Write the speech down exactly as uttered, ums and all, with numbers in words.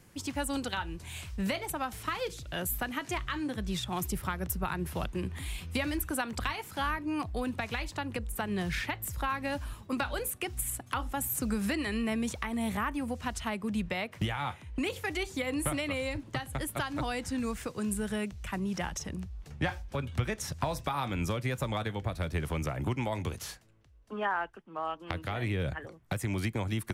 die Person dran. Wenn es aber falsch ist, dann hat der andere die Chance, die Frage zu beantworten. Wir haben insgesamt drei Fragen und bei Gleichstand gibt es dann eine Schätzfrage. Und bei uns gibt es auch was zu gewinnen, nämlich eine Radio Wuppertal Goodie Bag. Ja. Nicht für dich, Jens, nee, nee. Das ist dann heute nur für unsere Kandidatin. Ja, und Britt aus Barmen sollte jetzt am Radio Wuppertal Telefon sein. Guten Morgen, Britt. Ja, guten Morgen. Hat gerade hier, Hallo. als die Musik noch lief,